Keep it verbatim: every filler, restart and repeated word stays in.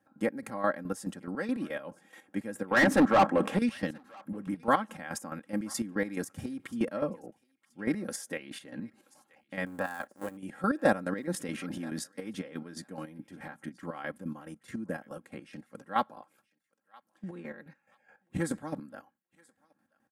get in the car and listen to the radio, because the ransom drop location would be broadcast on N B C Radio's K P O radio station. And that when he heard that on the radio station, he was A J was going to have to drive the money to that location for the drop-off. Weird. Here's a problem, though.